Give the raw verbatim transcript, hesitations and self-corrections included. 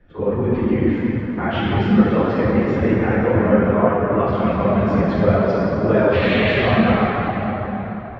Squad with the youth actually using the results getting into the league and got over the last twenty-five minutes against Wales. Wales